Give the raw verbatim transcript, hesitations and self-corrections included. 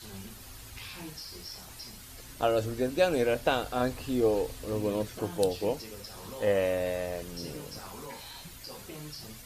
Allora, sul Gargano in realtà anch'io lo conosco poco, ehm,